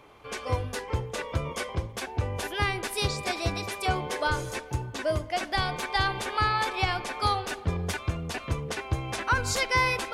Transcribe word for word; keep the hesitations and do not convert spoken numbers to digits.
Знаете, что дядя Степа был когда-то моряком. Он шагает